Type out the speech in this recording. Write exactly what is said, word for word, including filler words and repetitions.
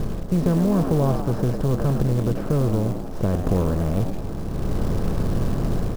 These are more philosophices to accompany a betrothal, sighed poor Renee.